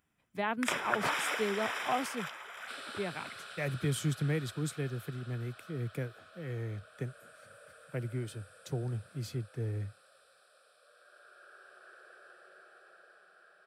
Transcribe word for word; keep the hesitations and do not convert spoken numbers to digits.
verdensarvssteder også bliver ramt. Ja, det bliver systematisk udslettet, fordi man ikke øh, gad øh, den religiøse tone i sit... Øh